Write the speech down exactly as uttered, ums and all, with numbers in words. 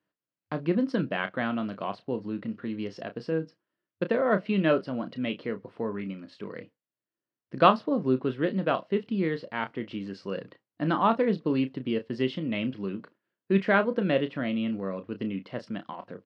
I've given some background on the Gospel of Luke in previous episodes, but there are a few notes I want to make here before reading the story. The Gospel of Luke was written about fifty years after Jesus lived, and the author is believed to be a physician named Luke, who traveled the Mediterranean world with the New Testament author